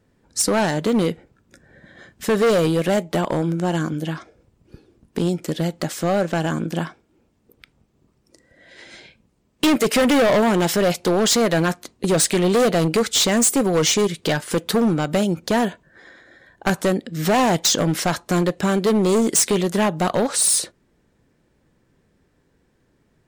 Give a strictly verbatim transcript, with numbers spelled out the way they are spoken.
Så är det nu. För vi är ju rädda om varandra. Vi är inte rädda för varandra. Inte kunde jag ana för ett år sedan att jag skulle leda en gudstjänst i vår kyrka för tomma bänkar. Att en världsomfattande pandemi skulle drabba oss.